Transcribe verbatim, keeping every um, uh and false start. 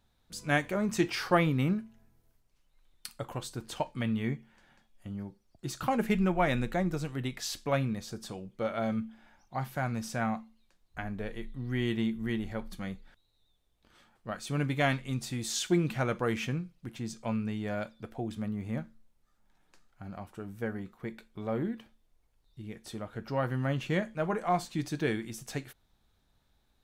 Now go into training across the top menu, and you'll it's kind of hidden away, and the game doesn't really explain this at all, but um, I found this out, and uh, it really, really helped me. Right, so you want to be going into swing calibration, which is on the uh, the pause menu here, and after a very quick load, you get to like a driving range here. Now what it asks you to do is to take